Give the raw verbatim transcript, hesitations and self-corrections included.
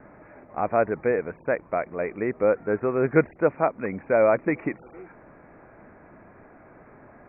I've had a bit of a setback lately, but there's other good stuff happening, so I think it's